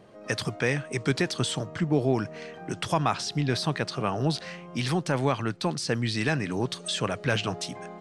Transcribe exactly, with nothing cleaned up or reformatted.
Être père est peut-être son plus beau rôle. Le trois mars mille neuf cent quatre-vingt-onze, ils vont avoir le temps de s'amuser l'un et l'autre sur la plage d'Antibes.